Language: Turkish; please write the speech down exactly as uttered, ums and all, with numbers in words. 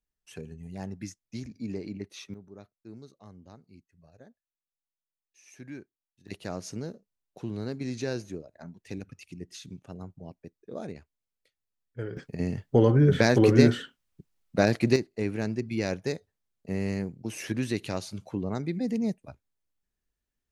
söyleniyor. Yani biz dil ile iletişimi bıraktığımız andan itibaren sürü zekasını kullanabileceğiz diyorlar. Yani bu telepatik iletişim falan muhabbetleri var ya. Evet. E, Olabilir. belki de Olabilir. belki de evrende bir yerde e, bu sürü zekasını kullanan bir medeniyet var.